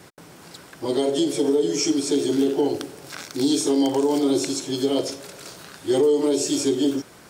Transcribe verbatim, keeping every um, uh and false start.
Мы гордимся выдающимся земляком, министром обороны Российской Федерации, героем России Сергеем